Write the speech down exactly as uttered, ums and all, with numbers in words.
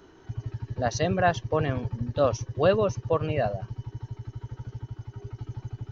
Las hembras ponen dos huevos por nidada.